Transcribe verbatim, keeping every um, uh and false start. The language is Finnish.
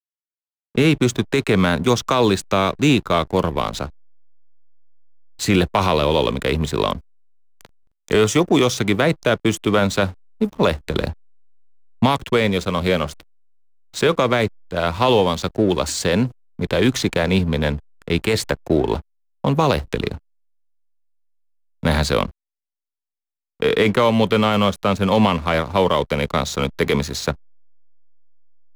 Ei pysty tekemään, jos kallistaa liikaa korvaansa sille pahalle ololle, mikä ihmisillä on. Ja jos joku jossakin väittää pystyvänsä, niin valehtelee. Mark Twain jo sanoi hienosti. Se, joka väittää haluavansa kuulla sen, mitä yksikään ihminen ei kestä kuulla, on valehtelija. Näinhän se on. Enkä ole muuten ainoastaan sen oman haurauteni kanssa nyt tekemisissä.